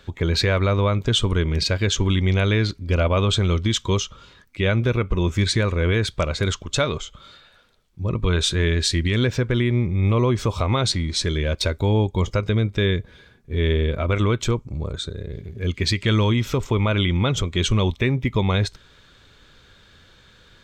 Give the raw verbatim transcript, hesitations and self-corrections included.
que les he hablado antes sobre mensajes subliminales grabados en los discos que han de reproducirse al revés para ser escuchados. Bueno, pues eh, si bien Led Zeppelin no lo hizo jamás y se le achacó constantemente eh, haberlo hecho, pues eh, el que sí que lo hizo fue Marilyn Manson, que es un auténtico maestro